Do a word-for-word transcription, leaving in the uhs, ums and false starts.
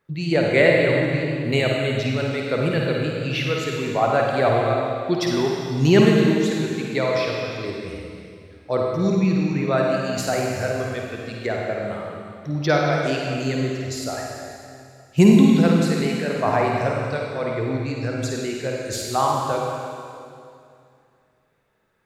खुदी या गैर यहूदी ने अपने जीवन में कभी न कभी ईश्वर से कोई वादा किया होगा। कुछ लोग नियमित रूप से प्रतिज्ञा और शपथ लेते हैं, और पूर्वी रूढ़िवादी ईसाई धर्म में प्रतिज्ञा करना पूजा का एक नियमित हिस्सा है। हिंदू धर्म से लेकर बहाई धर्म तक और यहूदी धर्म से लेकर इस्लाम तक